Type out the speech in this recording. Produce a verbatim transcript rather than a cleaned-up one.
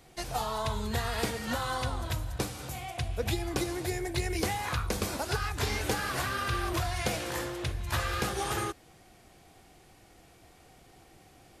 All night long. Gimme, gimme, gimme, gimme, yeah. Life is a highway. I wanna